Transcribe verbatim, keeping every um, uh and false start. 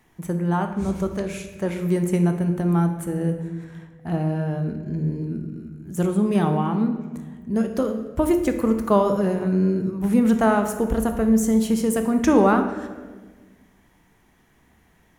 pięćset lat, no to też, też więcej na ten temat e, zrozumiałam. No to powiedzcie krótko, e, bo wiem, że ta współpraca w pewnym sensie się zakończyła,